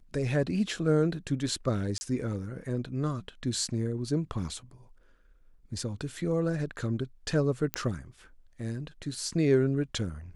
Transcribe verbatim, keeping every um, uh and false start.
They had each learned to despise the other, and not to sneer was impossible. Miss Altifiorla had come to tell of her triumph, and to sneer in return.